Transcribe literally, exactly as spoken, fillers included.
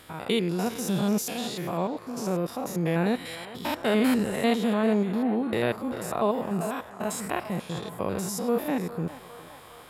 auch Fosmerne, in meinem Buch, der guckt auch und sagt, das gar kein Schiff ist, so fertig.